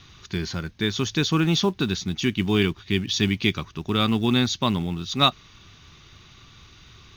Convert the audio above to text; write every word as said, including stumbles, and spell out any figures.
不定されて、そしてそれに沿ってですね中期防衛力整備計画と、これはあのごねんスパンのものですが、